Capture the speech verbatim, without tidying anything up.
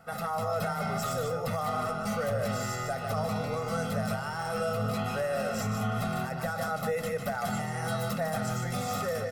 How I was so hard pressed. I called the woman that I love best. I got my baby about half past three.